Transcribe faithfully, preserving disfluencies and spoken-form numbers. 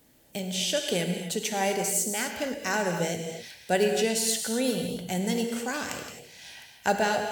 and shook him to try to snap him out of it, but he just screamed, and then he cried. About